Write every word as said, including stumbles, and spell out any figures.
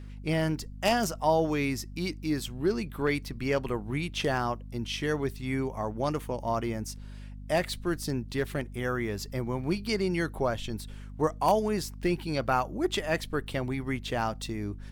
And as always, it is really great to be able to reach out and share with you, our wonderful audience, experts in different areas. And when we get in your questions, we're always thinking about which expert can we reach out to